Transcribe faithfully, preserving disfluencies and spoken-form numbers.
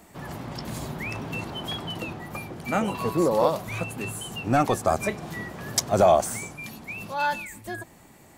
軟骨とハツです。軟骨とハツ。はい、あざーす。わあ、ちょっと